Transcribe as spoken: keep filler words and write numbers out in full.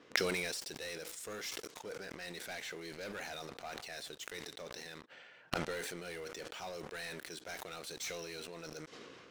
joining us today, the first equipment manufacturer we've ever had on the podcast, so it's great to talk to him. I'm very familiar with the Apollo brand because back when I was at Scholi, it was one of the